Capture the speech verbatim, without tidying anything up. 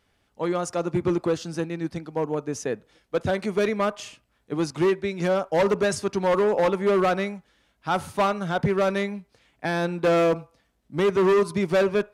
Or you ask other people the questions and then you think about what they said. But thank you very much. It was great being here. All the best for tomorrow. All of you are running. Have fun, happy running. And uh, may the roads be velvet.